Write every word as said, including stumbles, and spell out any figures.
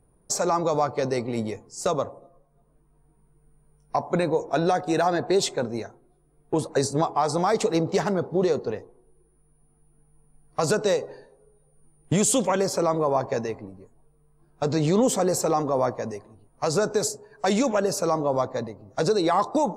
सलाम का वाकया देख लीजिए, सब्र, अपने को अल्लाह की राह में पेश कर दिया, उस आजमाइश और इम्तिहान में पूरे उतरे। हजरत यूसुफ अलैहिस्सलाम का वाकया देख लीजिए, हजरत यूनुस अलैहिस्सलाम का वाकया देख लीजिए, हजरत अय्यूब अलैहिस्सलाम का वाकया देख लीजिए, हजरत याकूब